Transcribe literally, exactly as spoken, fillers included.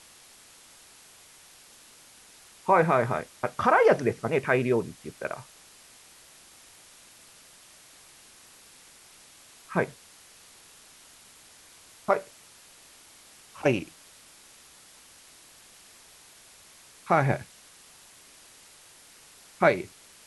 はいはいはい。あ、辛いやつですかね、タイ料理って言ったら。はい。はい。はい。はいはい。はい。